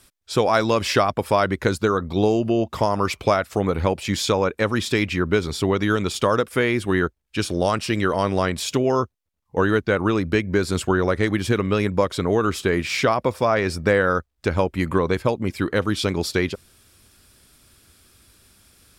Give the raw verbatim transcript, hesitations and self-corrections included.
So I love Shopify because they're a global commerce platform that helps you sell at every stage of your business. So whether you're in the startup phase where you're just launching your online store, or you're at that really big business where you're like, hey, we just hit a million bucks in order stage, Shopify is there to help you grow. They've helped me through every single stage.